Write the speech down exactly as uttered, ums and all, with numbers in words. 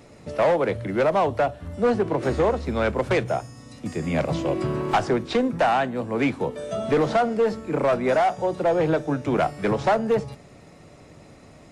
Esta obra, escribió la Mauta, no es de profesor, sino de profeta. Y tenía razón. Hace ochenta años lo dijo. De los Andes irradiará otra vez la cultura. De los Andes